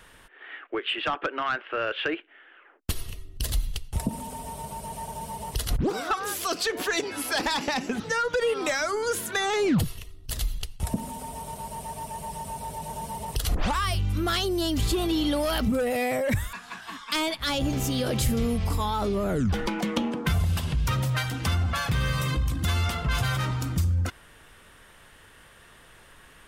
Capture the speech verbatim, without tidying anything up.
which is up at nine thirty. I'm such a princess! Nobody knows me! Hi, my name's Jenny Lauber, and I can see your true color.